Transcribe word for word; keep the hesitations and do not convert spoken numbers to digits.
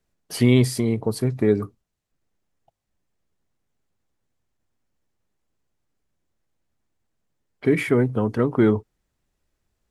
Sim, sim, com certeza. Fechou, então, tranquilo.